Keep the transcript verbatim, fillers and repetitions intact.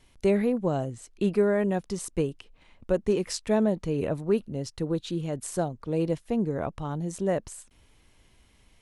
There he was, eager enough to speak, but the extremity of weakness to which he had sunk laid a finger upon his lips.